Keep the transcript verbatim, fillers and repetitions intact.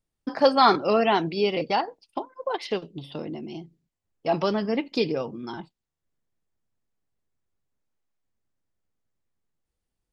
Kazan, öğren, bir yere gel. Sonra başla bunu söylemeye. Yani bana garip geliyor bunlar.